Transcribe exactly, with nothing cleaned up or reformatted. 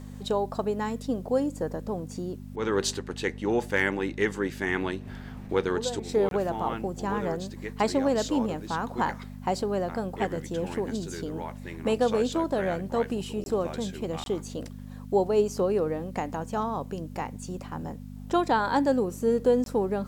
就 COVID 十九 规则的动机， Whether it's to protect your family, every family, whether it's to 是为了保护家人，还是为了避免罚款，还是为了更快地结束疫情，每个维州的人都必须做正确的事情。我为所有人感到骄傲并感激他们。州长安德鲁斯敦促任何